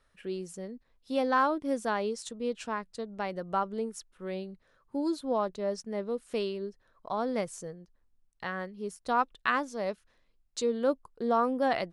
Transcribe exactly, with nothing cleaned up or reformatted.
reason, he allowed his eyes to be attracted by the bubbling spring whose waters never failed or lessened, and he stopped as if to look longer at